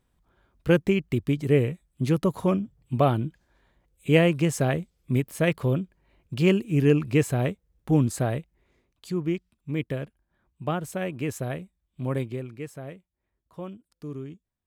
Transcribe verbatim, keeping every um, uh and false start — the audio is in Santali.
ᱯᱨᱚᱛᱤ ᱴᱤᱯᱤᱪ ᱨᱮ ᱡᱚᱛᱚᱠᱷᱚᱱ ᱵᱟᱱ ᱮᱭᱟᱭᱜᱮᱥᱟᱭ ᱢᱤᱛᱥᱟᱭ ᱠᱷᱚᱱ ᱜᱮᱞ ᱤᱨᱟᱹᱞ ᱜᱮᱥᱟᱭ ᱯᱩᱱ ᱥᱟᱭ ᱠᱤᱣᱵᱤᱠ ᱢᱤᱴᱟᱨ, ᱵᱟᱨᱥᱟᱭ ᱜᱮᱥᱟᱭ ᱢᱚᱲᱮᱜᱮᱞ ᱜᱮᱥᱟᱭ ᱠᱷᱚᱱ ᱛᱩᱨᱩᱭ